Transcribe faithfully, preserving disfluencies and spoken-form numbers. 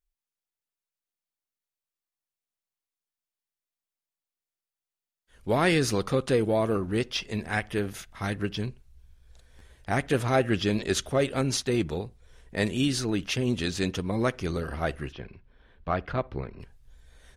Why is Lokote water rich in active hydrogen? Active hydrogen is quite unstable and easily changes into molecular hydrogen by coupling.